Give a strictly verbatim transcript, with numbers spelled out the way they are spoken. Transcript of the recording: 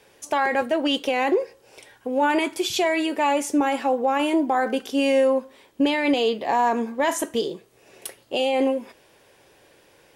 Start of the weekend, I wanted to share you guys my Hawaiian barbecue marinade um, recipe. And